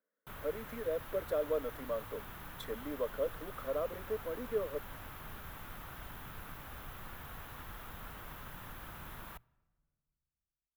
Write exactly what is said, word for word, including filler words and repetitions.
ફરીથી રેમ્પ પર ચાલવા નથી માંગતો. છેલ્લી વખત હું ખરાબ રીતે પડી ગયો હતો.